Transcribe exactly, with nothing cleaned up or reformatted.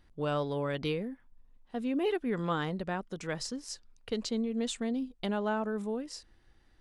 "Well, Laura dear, have you made up your mind about the dresses?" continued Miss Rennie in a louder voice.